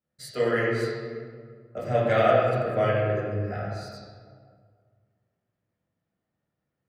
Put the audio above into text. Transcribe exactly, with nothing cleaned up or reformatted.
stories of how God has provided in the past.